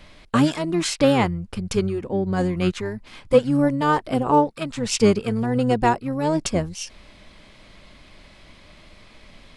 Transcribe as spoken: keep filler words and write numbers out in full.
"I understand," continued Old Mother Nature, "that you are not at all interested in learning about your relatives.